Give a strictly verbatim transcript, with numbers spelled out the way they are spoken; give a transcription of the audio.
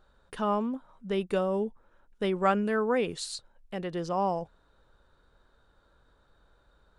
come, they go, they run their race, and it is all.